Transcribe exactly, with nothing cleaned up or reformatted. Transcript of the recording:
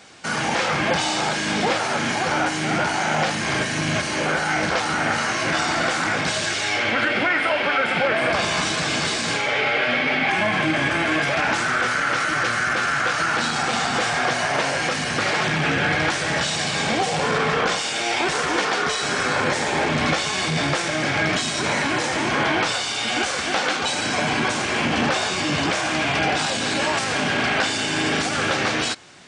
Would you please open this place up?